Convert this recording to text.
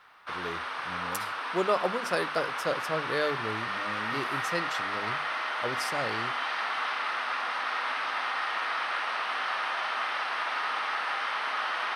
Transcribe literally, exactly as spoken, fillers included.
elderly anymore. Well, no, I wouldn't say don't t- target the elderly no. I- intentionally. I would say